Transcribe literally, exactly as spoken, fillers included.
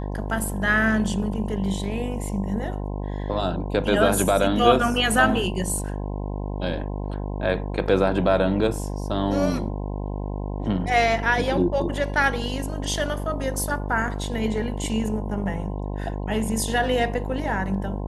capacidade, muita inteligência, entendeu? Claro, que E apesar elas de se tornam barangas, minhas são. amigas. É, é que apesar de barangas, são. Hum, Hum, é, um aí é um pouco de grupo. etarismo, de xenofobia de sua parte, né? E de elitismo também. Mas isso já lhe é peculiar, então.